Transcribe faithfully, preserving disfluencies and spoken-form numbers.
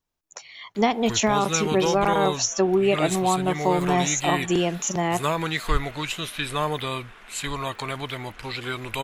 Net neutrality preserves the weird and wonderfulness of the internet. Znamo njihove mogućnosti i znamo da sigurno ako ne budemo pružili jednu